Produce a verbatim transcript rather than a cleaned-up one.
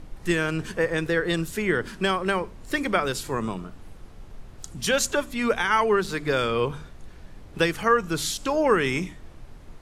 in and they're in fear. Now, now think about this for a moment. Just a few hours ago, they've heard the story